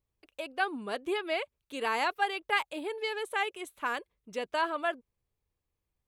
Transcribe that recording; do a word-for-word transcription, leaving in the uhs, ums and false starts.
एकदम मध्यमे किराया पर एकटा एहन व्यावसायिक स्थान जतय हमर